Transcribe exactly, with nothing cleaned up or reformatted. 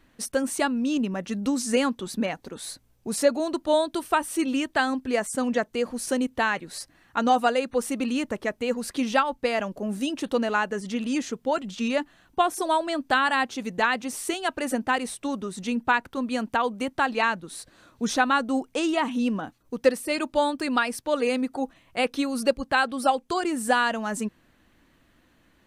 distância mínima de duzentos metros. O segundo ponto facilita a ampliação de aterros sanitários. A nova lei possibilita que aterros que já operam com vinte toneladas de lixo por dia possam aumentar a atividade sem apresentar estudos de impacto ambiental detalhados, o chamado EIA-RIMA. O terceiro ponto, e mais polêmico, é que os deputados autorizaram as